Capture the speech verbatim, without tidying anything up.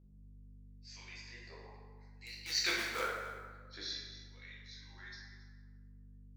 Su distrito es capital. Sí, sí.